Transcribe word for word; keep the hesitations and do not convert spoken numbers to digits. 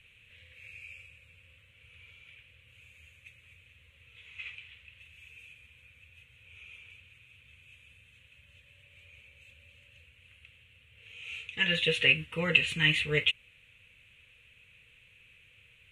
That is just a gorgeous, nice, rich